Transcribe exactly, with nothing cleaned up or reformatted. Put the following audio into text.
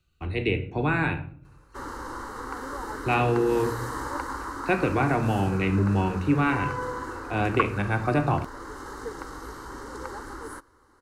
สอนให้เด็กเพราะว่าเราถ้าเกิดว่าเรามองในมุมมองที่ว่าเด็กนะครับเขาจะตอบ